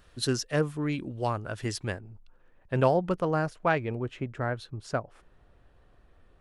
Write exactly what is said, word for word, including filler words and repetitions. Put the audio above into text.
loses every one of his men, and all but the last wagon which he drives himself.